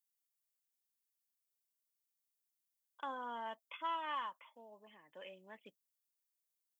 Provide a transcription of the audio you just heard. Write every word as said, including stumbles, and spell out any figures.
เอ่อ ถ้าโทรไปหาตัวเองเมื่อ สิบ